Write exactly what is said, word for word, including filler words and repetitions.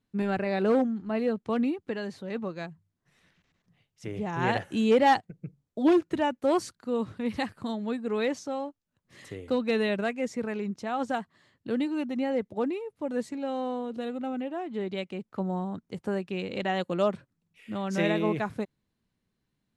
me regaló un My Little Pony, pero de su época. Sí, y Ya, era. y era ultra tosco, era como muy grueso, Sí. como que de verdad que si relinchaba, o sea, lo único que tenía de pony, por decirlo de alguna manera, yo diría que es como esto de que era de color, no, no era como Sí, café.